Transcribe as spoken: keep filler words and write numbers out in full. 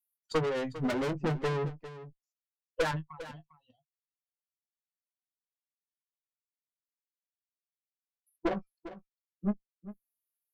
sobre Valencia, que ya, ya.